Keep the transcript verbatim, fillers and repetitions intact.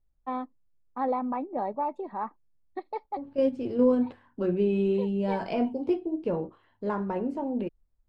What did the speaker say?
À, à, làm bánh gửi qua chứ hả? Ok chị luôn, bởi vì à, em cũng thích kiểu làm bánh xong để